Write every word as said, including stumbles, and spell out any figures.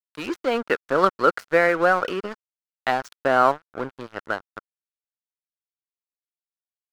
"Do you think that Philip looks very well, Edith?" asked Belle when he had left her.